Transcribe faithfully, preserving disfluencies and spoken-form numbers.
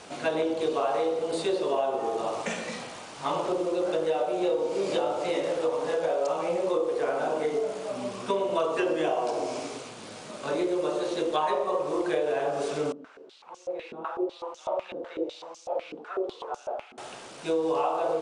कल के बारे उनसे सवाल होगा। हम तो क्योंकि पंजाबी या उर्दू जानते हैं तो हमने पैगाम इन्हीं को पहचाना कि तुम मस्जिद में आओ, और ये जो मस्जिद से बाहर मकबूल कह रहा है मुस्लिम कि वो आकर